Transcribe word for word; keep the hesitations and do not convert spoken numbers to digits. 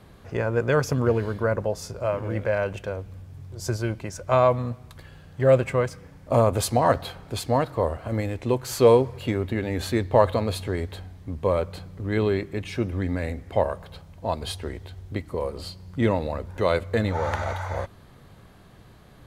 Yeah, there are some really regrettable uh, rebadged uh, Suzukis. Um, your other choice? Uh, the Smart, the Smart car. I mean, it looks so cute. You know, you see it parked on the street, but really it should remain parked on the street because you don't want to drive anywhere in that car.